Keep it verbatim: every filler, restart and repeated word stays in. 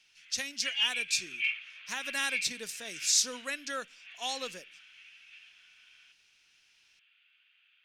Change your attitude. Have an attitude of faith. Surrender all of it.